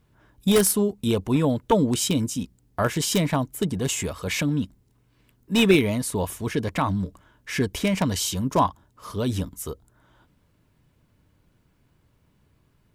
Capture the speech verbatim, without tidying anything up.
耶稣也不用动物献祭，而是献上自己的血和生命。利未人所服侍的帐幕是天上的形状和影子。